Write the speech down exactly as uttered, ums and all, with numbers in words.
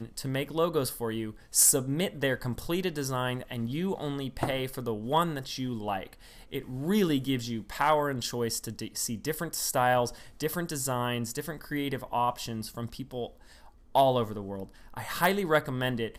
to make logos for you, submit their completed design, and you only pay for the one that you like. It really gives you power and choice to d- see different styles, different designs, different creative options from people all over the world. I highly recommend it.